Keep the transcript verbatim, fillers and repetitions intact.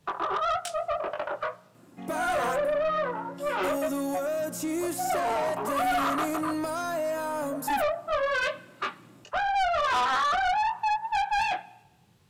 All the words you said down in my arms.